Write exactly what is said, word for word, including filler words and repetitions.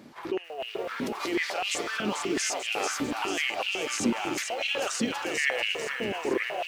Detrás de la noticia, hay noticia. Hoy a las siete por